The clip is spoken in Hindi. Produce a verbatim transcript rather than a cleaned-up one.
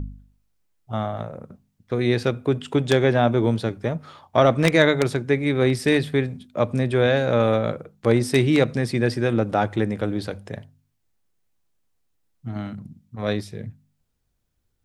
हाँ, तो ये सब कुछ कुछ जगह जहाँ पे घूम सकते हैं हम। और अपने क्या क्या कर सकते हैं कि वहीं से फिर अपने जो है अ, वहीं से ही अपने सीधा सीधा लद्दाख के लिए निकल भी सकते हैं। हम्म, वहीं से।